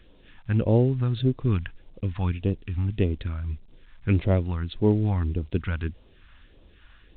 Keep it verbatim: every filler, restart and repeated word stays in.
and all those who could avoided it in the daytime, and travelers were warned of the dreaded